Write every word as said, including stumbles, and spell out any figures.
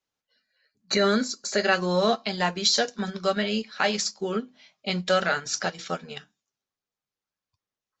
Jones se graduó en la Bishop Montgomery High School en Torrance, California.